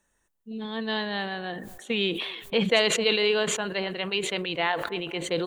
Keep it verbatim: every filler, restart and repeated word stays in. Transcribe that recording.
No, no, no, no, no. Sí, este, a veces yo le digo eso a Andrés, y Andrés me dice: "Mira, tiene que ser